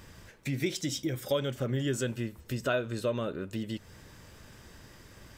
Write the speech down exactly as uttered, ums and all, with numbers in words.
wie wichtig ihr Freunde und Familie sind, wie, wie, wie soll man, wie, wie